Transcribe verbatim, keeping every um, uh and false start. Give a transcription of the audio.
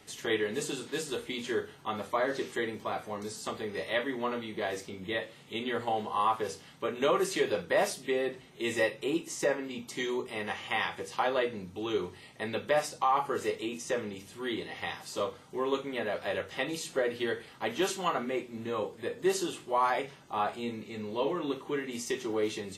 trader, and this is this is a feature on the FireTip trading platform. This is something that every one of you guys can get in your home office. But notice here the best bid is at eight seventy-two and a half. It's highlighted in blue, and the best offer is at eight seventy-three and a half. So we're looking at a, at a penny spread here. I just want to make note that this is why uh, in in lower liquidity situations